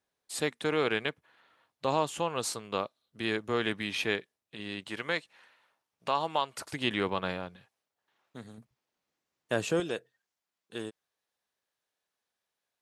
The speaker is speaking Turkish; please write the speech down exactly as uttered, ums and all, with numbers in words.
sektörü öğrenip daha sonrasında bir böyle bir işe e, girmek daha mantıklı geliyor bana yani. Hı hı. Ya şöyle e,